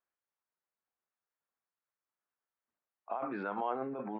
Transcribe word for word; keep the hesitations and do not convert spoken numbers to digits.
Abi zamanında